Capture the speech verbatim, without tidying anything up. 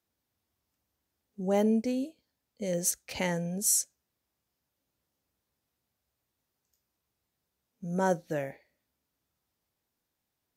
Wendy is Ken's mother.